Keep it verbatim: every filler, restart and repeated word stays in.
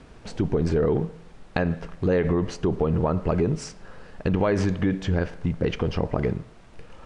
two point zero and Layer Groups two point one plugins, and why is it good to have the Page Control plugin.